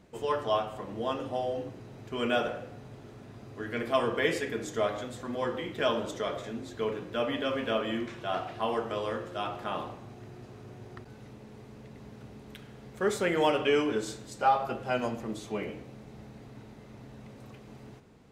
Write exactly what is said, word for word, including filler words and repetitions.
Floor clock from one home to another. We're going to cover basic instructions. For more detailed instructions, go to w w w dot howard miller dot com. First thing you want to do is stop the pendulum from swinging.